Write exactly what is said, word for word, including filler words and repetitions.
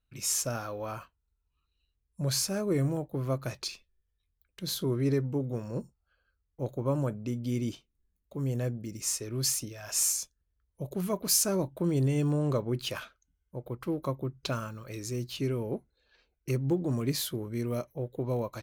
ssaawa. Mu ssaawa emu okuva kati tusuubira ebbugumu okuba mu ddigiri kkumi na bbiri Celsius. Okuva ku ssaawa kkumi n'emu nga bukya okutuuka ku ttaano ez'ekiro, ebbugumu lisuubirwa okuba wakati